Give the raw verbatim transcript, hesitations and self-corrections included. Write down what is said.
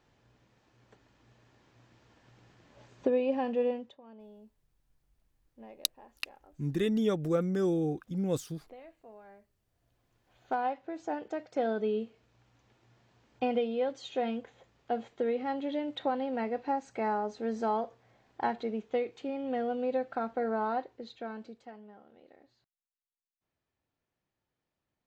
three hundred twenty megapascals. Ndreni obuame o inuosu. Therefore, five percent ductility and a yield strength of three hundred twenty megapascals result after the thirteen millimeter copper rod is drawn to ten millimeters.